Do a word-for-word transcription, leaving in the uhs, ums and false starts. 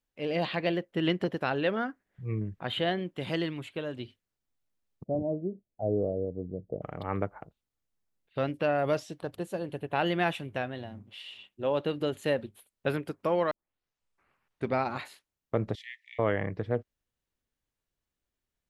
ايه الحاجة اللي, ت- اللي انت تتعلمها امم عشان تحل المشكلة دي. فاهم قصدي؟ ايوه ايوه بالظبط، أيوة، عندك حق. فانت بس انت بتسأل انت تتعلم ايه عشان تعملها، مش اللي هو تفضل ثابت، لازم تتطور تبقى احسن. فانت شايف اه يعني انت شايف